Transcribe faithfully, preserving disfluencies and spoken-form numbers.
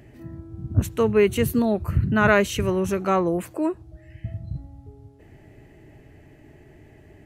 чтобы чеснок наращивал уже головку.